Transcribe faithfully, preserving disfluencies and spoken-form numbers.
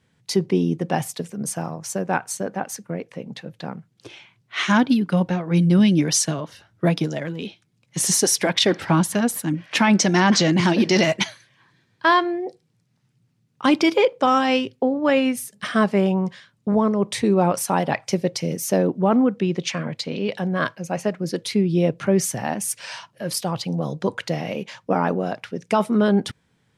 to be the best of themselves. So that's a, that's a great thing to have done. How do you go about renewing yourself regularly? Is this a structured process? I'm trying to imagine how you did it. um, I did it by always having one or two outside activities. So one would be the charity, and that, as I said, was a two-year process of starting World Book Day, where I worked with government,